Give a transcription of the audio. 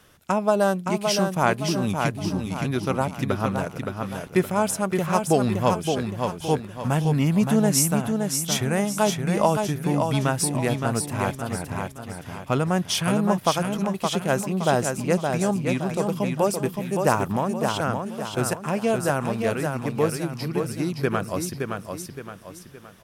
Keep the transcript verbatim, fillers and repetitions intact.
اولا یکیشون فردیشون یکیشون یکی این دو تا ربطی به هم نداره. به فرض هم که حق با اونها باشه. خب من نمیدونستم چرا اینقدر بی‌عاطفه و بی‌مسئولیت منو ترد کرد. حالا من چند ماه فقط طول میکشه که از این وضعیت بیام بیرون تا بخوام باز به فکر درمان باشم. تازه اگر درمانگرای دیگه باز یه جور دیگه به من آسیب